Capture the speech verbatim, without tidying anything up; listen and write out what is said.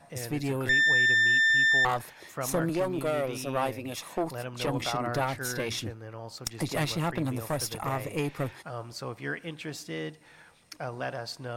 This video is a great way to meet people of from some young girls arriving at Holt Junction Dart Station. And then also just it actually happened on the first of April. Um, so if you're interested, uh, let us know.